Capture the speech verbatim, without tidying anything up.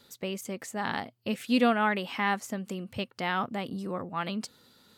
basics that if you don't already have something picked out that you are wanting to